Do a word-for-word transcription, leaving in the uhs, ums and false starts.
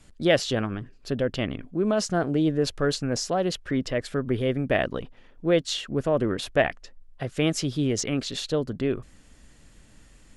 "Yes, gentlemen," said D'Artagnan, "we must not leave this person the slightest pretext for behaving badly, which, with all due respect, I fancy he is anxious still to do."